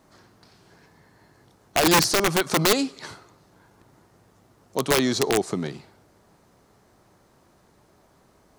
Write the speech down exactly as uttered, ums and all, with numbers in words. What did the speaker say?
I use some of it for me, or do I use it all for me?